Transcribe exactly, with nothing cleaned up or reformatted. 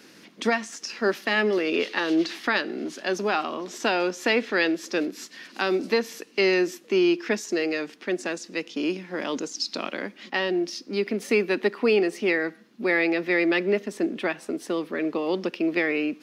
dressed her family and friends as well. So say, for instance, um, this is the christening of Princess Vicky, her eldest daughter. And you can see that the Queen is here wearing a very magnificent dress in silver and gold, looking very